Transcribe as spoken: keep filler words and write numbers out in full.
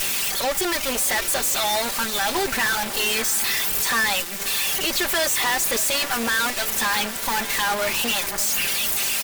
ultimately sets us all on level ground is time. Each of us has the same amount of time on our hands.